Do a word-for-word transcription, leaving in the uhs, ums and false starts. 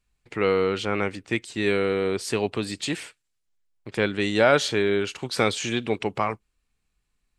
exemple, euh, j'ai un invité qui est euh, séropositif, donc il a le V I H, et je trouve que c'est un sujet dont on parle